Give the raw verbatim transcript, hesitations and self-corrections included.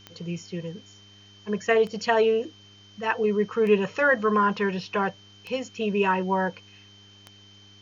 to these students. I'm excited to tell you that we recruited a third Vermonter to start his T V I work